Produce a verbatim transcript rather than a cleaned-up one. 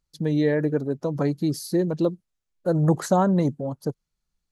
इसमें ये ऐड कर देता हूँ भाई कि इससे मतलब नुकसान नहीं पहुंच सकता।